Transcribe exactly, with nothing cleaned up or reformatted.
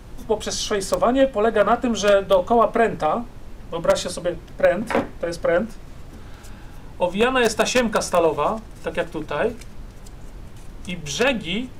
poprzez trace'owanie polega na tym, że dookoła pręta, wyobraźcie sobie pręt, to jest pręt, owijana jest tasiemka stalowa, tak jak tutaj, i brzegi